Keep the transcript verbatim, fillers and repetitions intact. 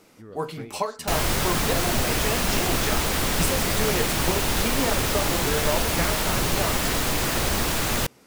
working part-time for minimum wage at a gym job. He says he's doing it to, quote, keep me out of trouble during all the downtime he wants.